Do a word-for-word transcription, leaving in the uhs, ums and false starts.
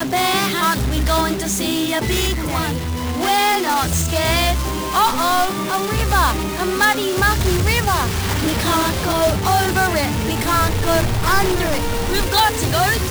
a bear hunt, we're going to see a big one. We're not scared. Uh-oh, a river, a muddy, mucky river. We can't go over it, we can't go under it. We've got to go